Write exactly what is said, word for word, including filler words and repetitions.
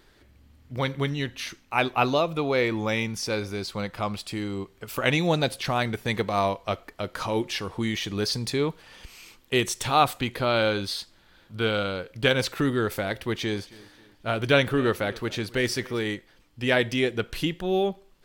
When when you're, tr- I I love the way Lane says this when it comes to, for anyone that's trying to think about a, a coach or who you should listen to, it's tough because the Dennis Kruger effect, which is uh, the Dunning-Kruger effect, which is basically the idea, the people